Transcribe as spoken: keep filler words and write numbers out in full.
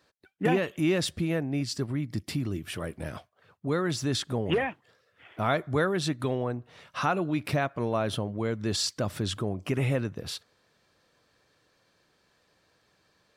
Yeah. E S P N needs to read the tea leaves right now. Where is this going? Yeah. All right. Where is it going? How do we capitalize on where this stuff is going? Get ahead of this.